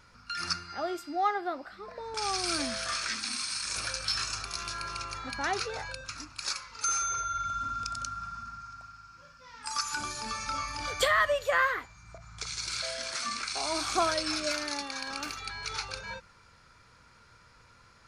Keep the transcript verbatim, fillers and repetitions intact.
At least one of them. Come on. If I get... Tabby Cat! Oh, yeah.